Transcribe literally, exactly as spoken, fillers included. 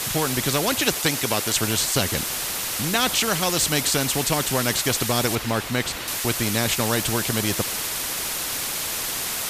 important because I want you to think about this for just a second. Not sure how this makes sense. We'll talk to our next guest about it with Mark Mix with the National Right to Work Committee at the